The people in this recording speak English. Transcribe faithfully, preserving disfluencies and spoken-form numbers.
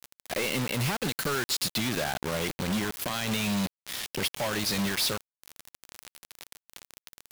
and, and having the courage to do that, right? When you're finding there's parties in your circle